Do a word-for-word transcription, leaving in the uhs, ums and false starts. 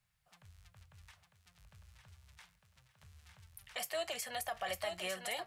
Estoy utilizando esta paleta Gilded